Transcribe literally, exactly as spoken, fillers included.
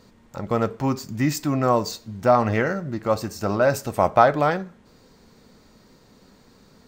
I'm going to put these two nodes down here because it's the last of our pipeline.